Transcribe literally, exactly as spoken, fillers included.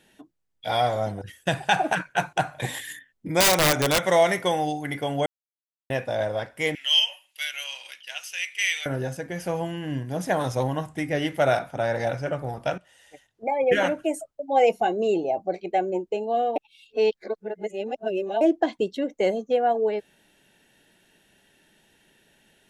Ah, bueno. No, no, yo no he probado ni con, ni con huevo, neta, ¿verdad? Que no, pero ya sé que, bueno, ya sé que eso es un, ¿no se llaman? Son unos tics allí para, para agregárselos como tal. No, yo creo Ya. que es como de familia, porque también tengo, eh, pero decime, oye, el pasticho, ustedes llevan huevo.